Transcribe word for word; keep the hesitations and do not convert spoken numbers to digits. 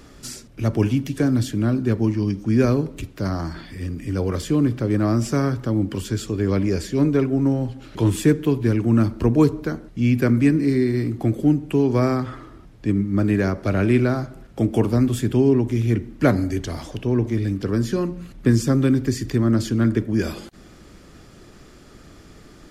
La política nacional de apoyo y cuidado, que está en elaboración, está bien avanzada, estamos en proceso de validación de algunos conceptos, de algunas propuestas, y también eh, en conjunto va de manera paralela concordándose todo lo que es el plan de trabajo, todo lo que es la intervención, pensando en este Sistema Nacional de Cuidado.